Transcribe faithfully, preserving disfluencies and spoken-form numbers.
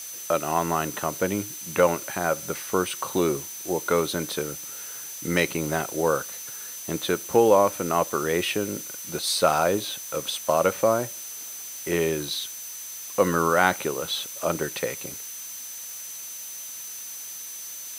an online company don't have the first clue what goes into making that work. And to pull off an operation the size of Spotify is a miraculous undertaking.